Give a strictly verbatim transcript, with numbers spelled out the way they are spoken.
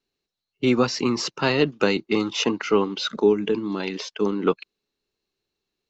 He was inspired by ancient Rome's Golden Milestone location.